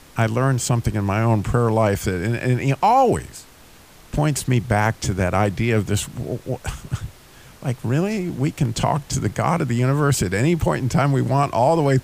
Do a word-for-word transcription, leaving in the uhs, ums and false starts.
I learned something in my own prayer life that, and, and he always points me back to that idea of this, like, really? We can talk to the God of the universe at any point in time we want, all the way